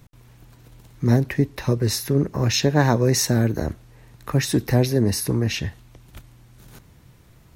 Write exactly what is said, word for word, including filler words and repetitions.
من توی تابستون عاشق هوای سردم. کاش زودتر زمستون بشه.